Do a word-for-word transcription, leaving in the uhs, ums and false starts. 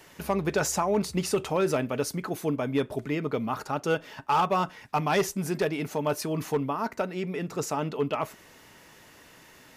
Anfang wird der Sound nicht so toll sein, weil das Mikrofon bei mir Probleme gemacht hatte. Aber am meisten sind ja die Informationen von Marc dann eben interessant und da